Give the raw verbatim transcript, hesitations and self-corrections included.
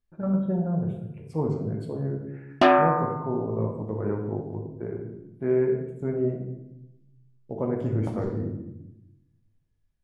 坂の診断でしたっけ？そうですね。そういう、なんか不幸なことがよく起こって、で、普通にお金寄付したり、